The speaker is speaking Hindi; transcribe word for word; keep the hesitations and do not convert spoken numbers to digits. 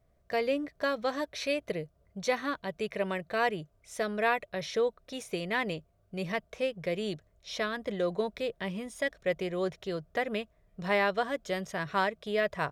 कलिंग का वह क्षेत्र, जहाँ अतिक्रमणकारी, सम्राट अशोक की सेना ने, निहत्थे गरीब, शांत लोगों के अहिंसक प्रतिरोध के उत्तर में, भयावह जनसंहार किया था।